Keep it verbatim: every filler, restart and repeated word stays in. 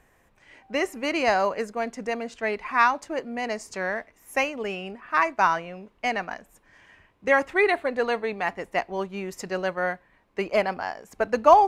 This video is going to demonstrate how to administer saline high volume enemas. There are three different delivery methods that we'll use to deliver the enemas, but the goal